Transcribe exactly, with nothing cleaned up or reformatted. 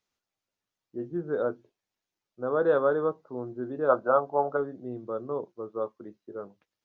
Yagize ati “Na bariya bari batunze biriya byangombwa mpimbano bazakurikiranwa.